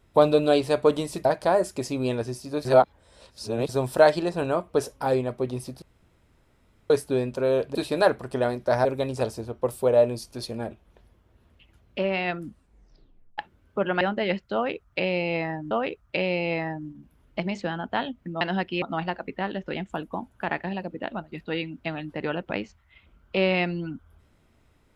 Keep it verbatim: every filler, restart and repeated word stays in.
Cuando no hay ese apoyo institucional acá, es que si bien las instituciones son, son frágiles o no, pues hay un apoyo institucional pues, dentro de institucional, porque la ventaja de organizarse eso por fuera de lo institucional. Eh, por lo menos donde yo estoy, eh, estoy eh, es mi ciudad natal, no menos aquí no es la capital, estoy en Falcón, Caracas es la capital, bueno, yo estoy en, en el interior del país. Eh,